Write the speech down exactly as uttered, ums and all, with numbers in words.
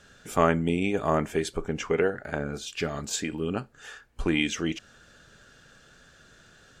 Find me on Facebook and Twitter as John C. Luna. Please reach